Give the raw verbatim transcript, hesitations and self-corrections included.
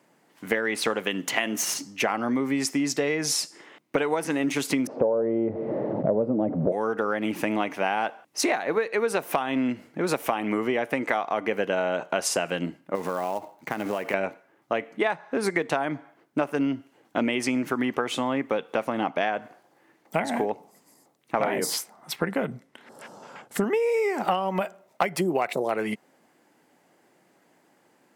very sort of intense genre movies these days. But it was an interesting story. I wasn't like bored or anything like that. So yeah, it, w- it was a fine. It was a fine movie. I think I'll, I'll give it a, a seven overall. Kind of like a like yeah, it was a good time. Nothing amazing for me personally, but definitely not bad. That's right. Cool. How about nice. you? That's pretty good. For me, um, I do watch a lot of these.